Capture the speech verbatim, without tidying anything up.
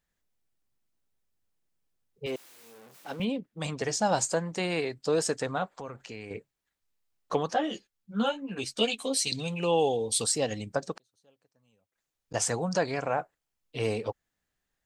Eh, a mí me interesa bastante todo este tema porque, como tal, no en lo histórico, sino en lo social, el impacto social que ha tenido. La Segunda Guerra eh,